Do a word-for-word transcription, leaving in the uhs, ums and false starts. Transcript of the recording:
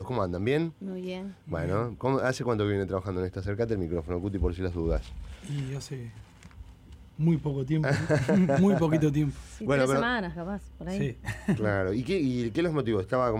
¿Cómo andan? ¿Bien? Muy bien. Bueno, ¿cómo, ¿hace cuánto que viene trabajando en esto? Acércate el micrófono, Cuti, por si las dudas. Y hace muy poco tiempo, muy poquito tiempo. Sí, bueno, tres pero, semanas, capaz, por ahí. Sí. Claro. ¿Y qué, y qué los motivó? ¿Estaba como